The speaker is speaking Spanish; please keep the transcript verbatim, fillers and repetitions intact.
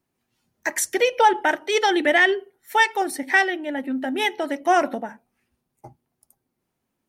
Adscrito al Partido Liberal, fue concejal en el Ayuntamiento de Córdoba.